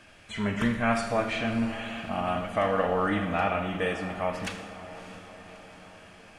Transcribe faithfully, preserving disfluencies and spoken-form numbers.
For my Dreamcast collection, um, if I were to order even that on eBay, it's going to cost me